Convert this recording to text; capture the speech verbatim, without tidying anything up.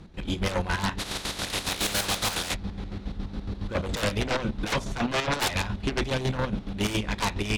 อีเมลมาอีเมลมาก่อนเลยเผื่อไปเจอที่โน่นแล้วซัมเมอร์เมื่อไหร่นะพี่ไปเที่ยวที่โน่นดีอากาศดี